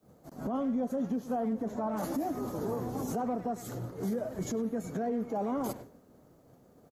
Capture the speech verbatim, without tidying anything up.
Bang yo saya just driving ke sekarang, zabardast, show ke drive jalan.